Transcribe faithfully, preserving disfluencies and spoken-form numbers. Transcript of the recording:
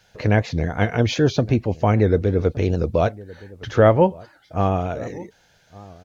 connection there. I, I'm sure some people find it a bit of a pain in the butt to travel. Uh,